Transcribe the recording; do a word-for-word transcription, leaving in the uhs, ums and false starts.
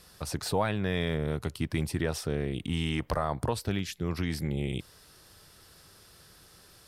сексуальные какие-то интересы, и про просто личную жизнь.